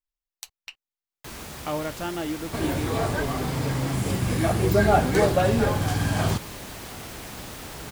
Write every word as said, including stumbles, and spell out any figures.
Aora Tana yudo pigi